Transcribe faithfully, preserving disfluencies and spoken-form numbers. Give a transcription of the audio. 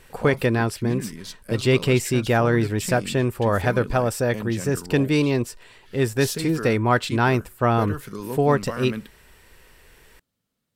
Quick announcements. The J K C Gallery's reception for Heather Pelisek, Resist Convenience, is this Tuesday, March ninth from four to eight